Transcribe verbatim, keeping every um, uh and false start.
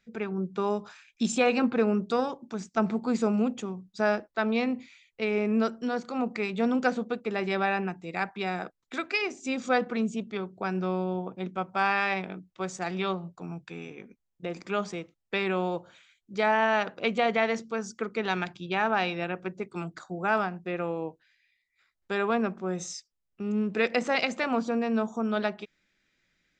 preguntó, y si alguien preguntó, pues tampoco hizo mucho. O sea, también eh, no, no es como que yo nunca supe que la llevaran a terapia. Creo que sí fue al principio cuando el papá eh, pues salió como que del closet, pero ya ella ya después creo que la maquillaba y de repente como que jugaban, pero, pero bueno, pues mm, pre- esa, esta emoción de enojo no la quiero